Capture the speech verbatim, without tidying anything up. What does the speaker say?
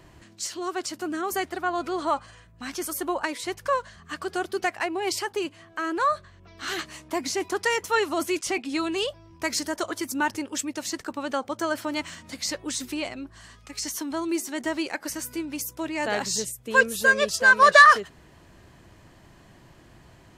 Človeče, to naozaj trvalo dlho. Máte so sebou aj všetko? Ako tortu, tak aj moje šaty. Áno? Takže toto je tvoj vozíček, Juni? Takže táto otec Martin už mi to všetko povedal po telefóne, takže už viem. Takže som veľmi zvedavý, ako sa s tým vysporiadaš. Takže s tým, Poď, že slnečná voda! Ešte...